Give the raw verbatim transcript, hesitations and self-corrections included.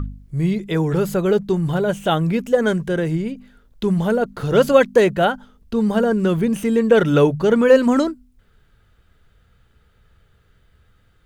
मी एवढं सगळं तुम्हाला सांगितल्यानंतरही तुम्हाला खरंच वाटतंय का तुम्हाला नवीन सिलिंडर लवकर मिळेल म्हणून?